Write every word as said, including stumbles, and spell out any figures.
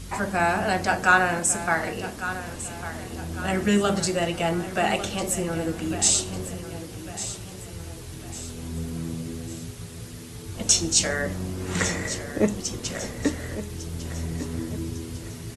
Africa, and I've gone on a safari. And I really love to do that again, but I can't say no to the beach. A teacher. A teacher. A teacher.